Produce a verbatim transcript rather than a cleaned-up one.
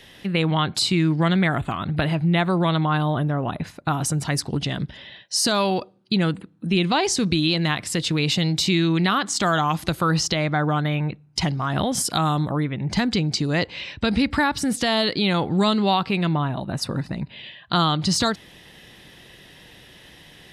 They want to run a marathon, but have never run a mile in their life uh, since high school gym. So, you know, the advice would be in that situation to not start off the first day by running ten miles um, or even attempting to it, but perhaps instead, you know, run walking a mile, that sort of thing. Um, to start